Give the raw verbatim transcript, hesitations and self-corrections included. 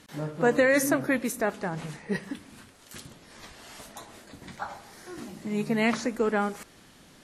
But there is some creepy stuff down here. And you can actually go down